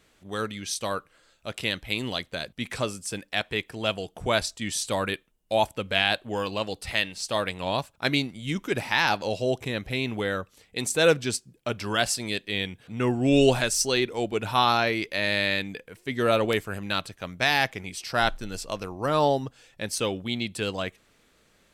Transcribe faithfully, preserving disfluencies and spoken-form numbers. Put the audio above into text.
Where do you start a campaign like that? Because it's an epic level quest, do you start it off the bat where level ten starting off? I mean, you could have a whole campaign where instead of just addressing it in Nerul has slayed Obed High and figured out a way for him not to come back and he's trapped in this other realm, and so we need to like